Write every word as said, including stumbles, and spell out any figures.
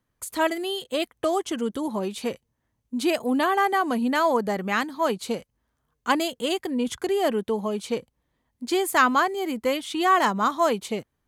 સ્થળની એક ટોચઋતુ હોય છે, જે ઉનાળાના મહિનાઓ દરમિયાન હોય છે, અને એક નિષ્ક્રિય ઋતુ હોય છે, જે સામાન્ય રીતે શિયાળામાં હોય છે.